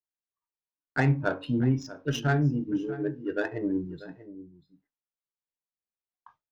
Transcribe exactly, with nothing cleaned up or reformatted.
Ein paar Teenies beschallen die Bühne mit ihrer Handymusik.